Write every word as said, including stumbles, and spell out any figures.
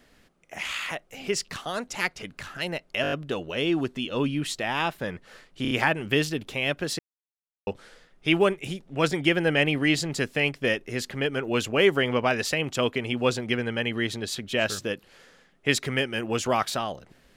his contact had kind of ebbed away with the O U staff, and he hadn't visited campus. He wasn't, he wasn't giving them any reason to think that his commitment was wavering, but by the same token, he wasn't giving them any reason to suggest sure. that his commitment was rock solid.